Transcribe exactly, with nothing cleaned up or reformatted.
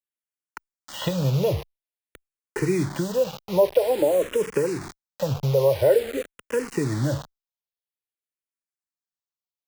Signe Kryturet måtte ha mat og stell, enten det var helg eller Signe.